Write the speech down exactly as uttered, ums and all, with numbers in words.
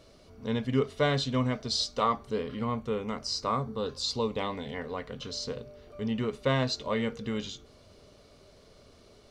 And if you do it fast, you don't have to stop the, you don't have to, not stop, but slow down the air, like I just said. When you do it fast, all you have to do is just